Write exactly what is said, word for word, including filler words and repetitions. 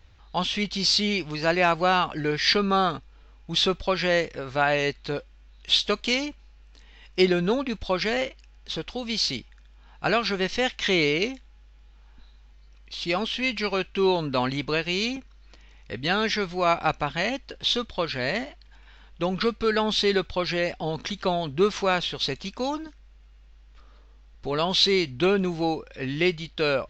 Ensuite ici vous allez avoir le chemin où ce projet va être stocké et le nom du projet se trouve ici. Alors je vais faire créer. Si ensuite je retourne dans librairie, eh bien je vois apparaître ce projet. Donc je peux lancer le projet en cliquant deux fois sur cette icône. Pour lancer de nouveau l'éditeur